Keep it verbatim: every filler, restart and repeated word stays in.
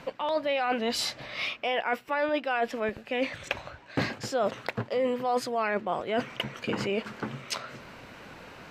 all day on this, and I finally got it to work, okay? So, it involves a water ball, yeah? Okay, see?